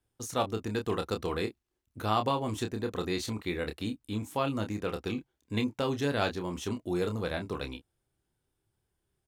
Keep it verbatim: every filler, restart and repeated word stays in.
സഹസ്രാബ്ദത്തിന്റെ തുടക്കത്തോടെ, ഖാബ വംശത്തിന്റെ പ്രദേശം കീഴടക്കി ഇംഫാൽ നദീതടത്തിൽ നിംഗ്തൗജ രാജവംശം ഉയർന്നുവരാൻ തുടങ്ങി.